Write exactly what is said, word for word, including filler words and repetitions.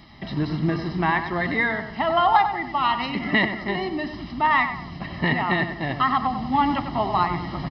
This is Missus Max right here. Hello, everybody. This is me, Missus Max. Yeah, I have a wonderful life.